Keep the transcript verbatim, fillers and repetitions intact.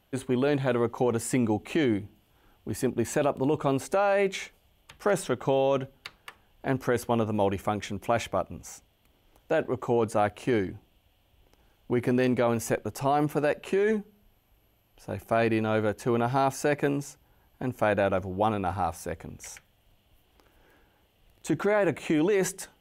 we learned how to record a single cue. We simply set up the look on stage, press record, and press one of the multifunction flash buttons. That records our cue. We can then go and set the time for that cue, say fade in over two and a half seconds and fade out over one and a half seconds. To create a cue list,